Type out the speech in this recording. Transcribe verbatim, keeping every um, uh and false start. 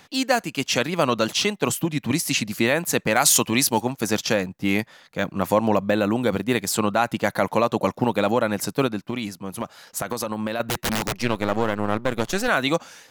I dati che ci arrivano dal Centro Studi Turistici di Firenze per Assoturismo Confesercenti, che è una formula bella lunga per dire che sono dati che ha calcolato qualcuno che lavora nel settore del turismo, insomma, sta cosa non me l'ha detta mio cugino che lavora in un albergo a Cesenatico,